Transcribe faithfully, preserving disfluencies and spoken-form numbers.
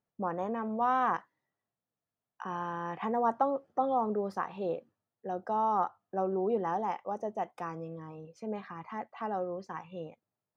หมอแนะนำว่า อ่า ธนวัฒน์ต้อง ต้องลองดูสาเหตุ แล้วก็เรารู้อยู่แล้วแหละว่าจะจัดการยังไง ใช่ไหมคะ ถ้า ถ้าเรารู้สาเหตุ